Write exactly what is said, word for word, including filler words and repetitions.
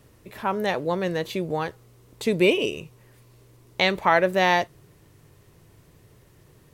become that woman that you want to be. And part of that